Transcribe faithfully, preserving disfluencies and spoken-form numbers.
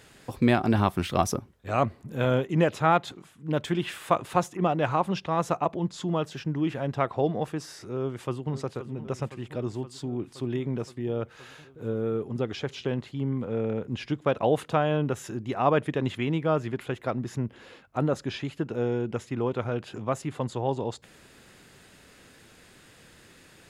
auch mehr an der Hafenstraße. Ja, äh, in der Tat natürlich fa- fast immer an der Hafenstraße, ab und zu mal zwischendurch einen Tag Homeoffice. Äh, wir versuchen uns das, das natürlich gerade so zu, zu legen, dass wir äh, unser Geschäftsstellenteam äh, ein Stück weit aufteilen. Das, die Arbeit wird ja nicht weniger, sie wird vielleicht gerade ein bisschen anders geschichtet, äh, dass die Leute halt, was sie von zu Hause aus